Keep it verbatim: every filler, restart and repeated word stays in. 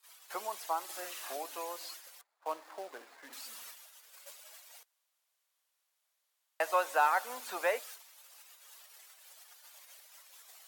fünfundzwanzig Fotos von Vogelfüßen. Er soll sagen, zu welchem